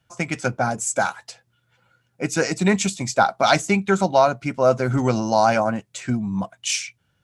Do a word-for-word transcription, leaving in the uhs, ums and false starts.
think it's a bad stat. It's a it's an interesting stat, but I think there's a lot of people out there who rely on it too much.